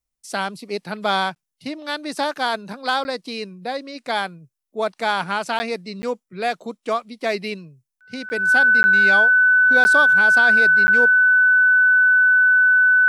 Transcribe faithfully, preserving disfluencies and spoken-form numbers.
สามสิบเอ็ดธันวาคมทีมงานวิชาการทั้งลาวและจีนได้มีการกวดกาหาสาเหตุดินยุบและขุดเจาะวิจัยดินที่เป็นสั้นดินเหนียวเพื่อซอกหาสาเหตุดินยุบ